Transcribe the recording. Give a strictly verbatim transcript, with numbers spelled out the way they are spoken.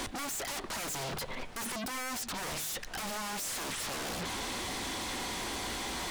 This at present is the dearest wish of yours faithfully.